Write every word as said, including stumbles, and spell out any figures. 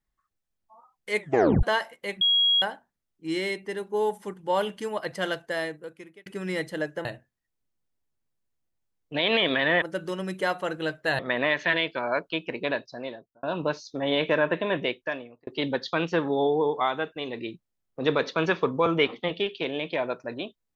एक बता एक बता, ये तेरे को फुटबॉल क्यों अच्छा लगता है, क्रिकेट क्यों नहीं अच्छा लगता है? नहीं नहीं, मैंने मतलब दोनों में क्या फर्क लगता है? मैंने ऐसा नहीं कहा कि क्रिकेट अच्छा नहीं लगता। बस मैं ये कह रहा था कि मैं देखता नहीं हूँ क्योंकि बचपन से वो आदत नहीं लगी। मुझे बचपन से फुटबॉल देखने की, खेलने की आदत लगी।